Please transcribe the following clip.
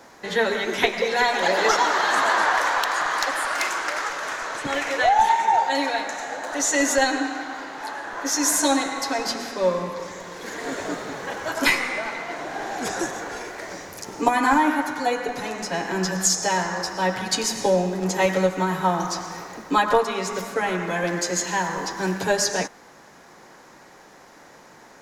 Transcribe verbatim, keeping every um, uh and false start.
Brilliant Katie language. It's, it's not a good idea. Anyway, this is um, this is Sonnet twenty-four. Mine eye hath played the painter and hath stared thy beauty's form in table of my heart. My body is the frame wherein 'tis held, and perspect